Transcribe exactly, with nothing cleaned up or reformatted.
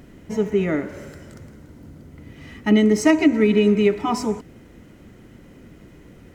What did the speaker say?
of the earth. And in the second reading, the Apostle